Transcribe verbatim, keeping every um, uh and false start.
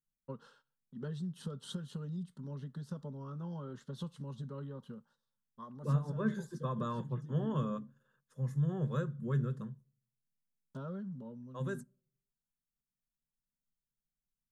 Oh, imagine, tu sois tout seul sur une île, tu peux manger que ça pendant un an. Euh, je suis pas sûr que tu manges des burgers, tu vois. Ah, moi, Bah, en sincèrement, vrai, je je pense que sais ça pas. peut être Bah, une idée franchement, euh, de. franchement, en vrai, why not, hein. Ah ouais? Bon, moi, En fait,